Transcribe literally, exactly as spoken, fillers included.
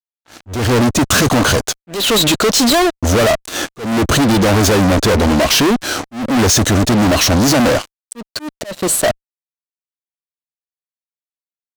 Des réalités très concrètes. Des choses du quotidien. Voilà, comme le prix des denrées alimentaires dans nos marchés ou la sécurité de nos marchandises en mer. C'est tout à fait ça.